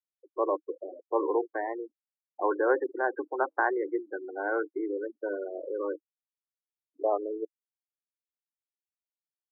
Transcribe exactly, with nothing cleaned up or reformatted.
أبطال أف- أبطال أوروبا يعني، أو الدوريات دي كلها هتشوف منافسة عالية جدا من العيار التقيل، ولا أنت إيه رأيك؟ لا،